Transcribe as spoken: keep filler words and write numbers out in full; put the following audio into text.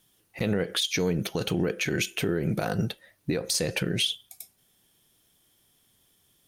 Hendrix joined Little Richard's touring band, The Upsetters.